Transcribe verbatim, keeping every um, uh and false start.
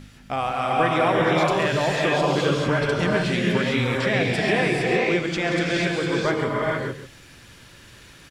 Uh, radiologist and also somebody who does breast imaging for Jean Chen. Today, we have a chance to visit with Rebecca